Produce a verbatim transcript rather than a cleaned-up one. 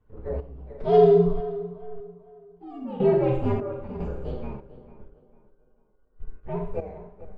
A. Paragraph sample financial statement. Press the